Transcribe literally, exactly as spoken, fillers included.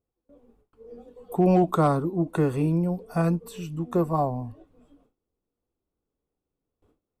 Colocar o carrinho antes do cavalo.